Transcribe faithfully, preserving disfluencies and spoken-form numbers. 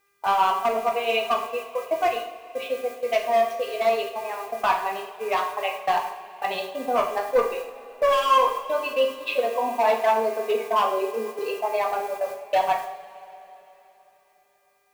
ভালোভাবে কমপ্লিট করতে পারি, তো সেক্ষেত্রে দেখা যাচ্ছে এরাই এখানে আমাকে পার্মানেন্টলি রাখার একটা মানে চিন্তা ভাবনা করবে। তো যদি দেখি সেরকম হয় তাহলে তো বেশ ভালোই, কিন্তু এখানে আমার মোটামুটি আমার